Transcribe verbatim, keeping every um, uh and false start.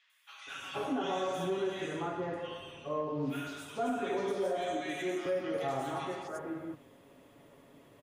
about units in the market, um, some people also like to create uh, market strategy